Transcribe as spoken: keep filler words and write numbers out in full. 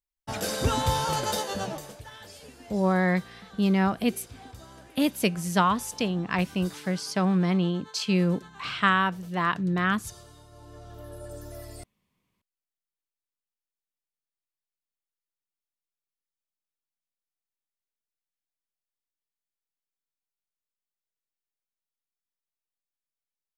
Or, you know, it's it's exhausting, I think, for so many to have that mask.